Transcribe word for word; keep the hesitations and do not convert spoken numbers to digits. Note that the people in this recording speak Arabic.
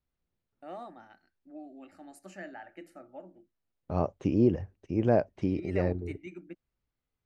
اه مع وال خمستاشر اللي على كتفك برضه اه تقيلة تقيلة تقيلة، يعني. وبتديك